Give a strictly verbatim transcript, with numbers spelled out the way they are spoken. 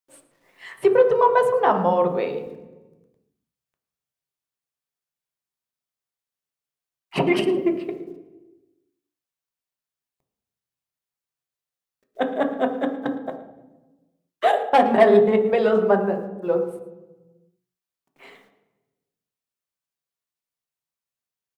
Sí, pero tu mamá es un amor, güey. Ándale, me los mandan los.